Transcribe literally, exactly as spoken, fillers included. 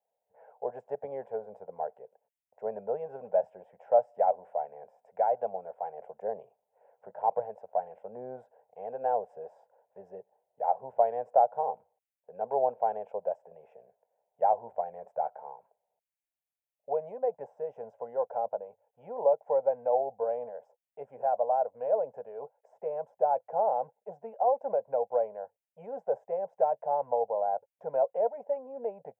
Or just dipping your toes into the market? Join the millions of investors who trust Yahoo Finance to guide them on their financial journey. For comprehensive financial news and analysis, visit yahoo finance dot com, the number one financial destination, yahoo finance dot com. When you make decisions for your company, you look for the no-brainers. If you have a lot of mailing to do, stamps dot com is the ultimate no-brainer. Use the stamps dot com mobile app to mail everything you need to